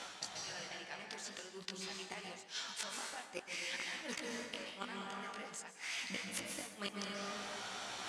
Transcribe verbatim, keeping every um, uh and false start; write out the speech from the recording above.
de medicamentos y productos sanitarios forma parte del documento de prensa del